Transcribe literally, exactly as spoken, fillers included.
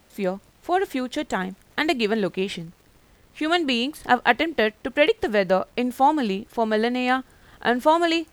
sphere for a future time and a given location. Human beings have attempted to predict the weather informally for millennia and formally